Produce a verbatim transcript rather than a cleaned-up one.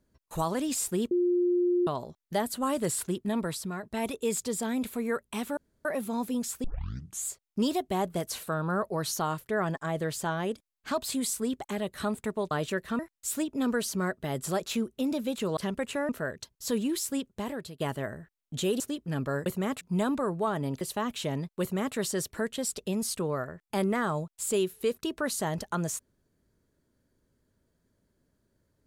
Quality sleep. That's why the Sleep Number Smart Bed is designed for your ever-evolving sleep needs. Need a bed that's firmer or softer on either side? Helps you sleep at a comfortable leisure comfort? Sleep Number Smart Beds let you individual temperature comfort, so you sleep better together. J D Sleep Number with mattress number one in satisfaction with mattresses purchased in-store. And now, save fifty percent on the